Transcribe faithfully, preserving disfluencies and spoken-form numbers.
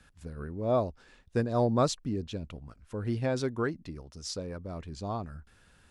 Very well. Then L must be a gentleman, for he has a great deal to say about his honor.